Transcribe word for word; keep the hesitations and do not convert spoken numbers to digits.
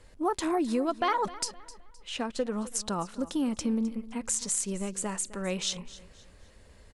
"What are you about?" shouted Rostov, looking at him in an ecstasy of exasperation.